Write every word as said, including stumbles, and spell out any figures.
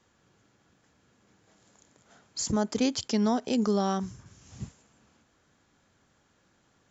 смотреть кино игла